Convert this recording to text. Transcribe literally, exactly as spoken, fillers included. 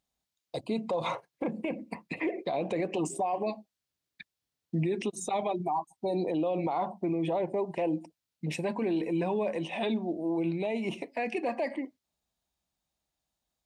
اكيد طبعا. يعني انت جيت للصعبه، جيت للصعبه المعفن اللي هو المعفن ومش عارف ايه وكلت. مش هتاكل ال- اللي هو الحلو والني. اكيد هتاكله.